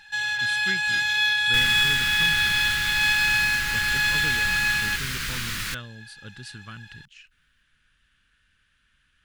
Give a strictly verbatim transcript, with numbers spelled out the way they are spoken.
Discreetly, they enjoy the comfort, but if otherwise, they bring upon themselves a disadvantage.